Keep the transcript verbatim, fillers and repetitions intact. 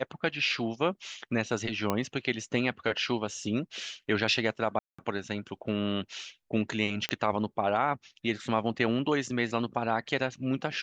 época de chuva nessas regiões, porque eles têm época de chuva sim. Eu já cheguei a trabalhar, por exemplo, com, com um cliente que estava no Pará, e eles costumavam ter um, dois meses lá no Pará, que era muita